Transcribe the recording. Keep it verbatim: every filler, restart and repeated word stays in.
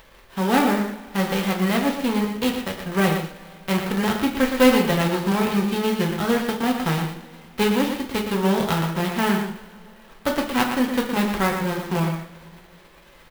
However, as they had never seen an ape that could rise, and could not be persuaded that I was more ingenious than others of my kind, they wished to take the roll out of my hands. But the captain took my part once more.